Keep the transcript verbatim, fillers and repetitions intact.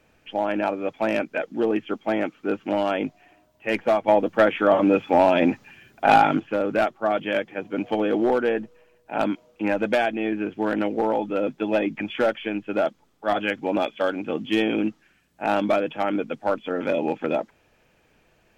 line out of the plant that really supplants this line, takes off all the pressure on this line. Um, so that project has been fully awarded. Um, you know, the bad news is we're in a world of delayed construction, so that project will not start until June um, by the time that the parts are available for that.